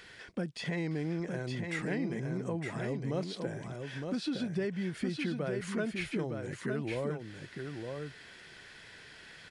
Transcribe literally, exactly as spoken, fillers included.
by taming by and taming training and a, wild Mustang. a wild Mustang. This is a debut feature by French filmmaker Lord